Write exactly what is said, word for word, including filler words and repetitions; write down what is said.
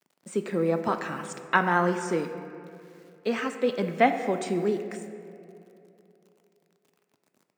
C Korea Podcast. I'm Ali Su. It has been eventful two weeks.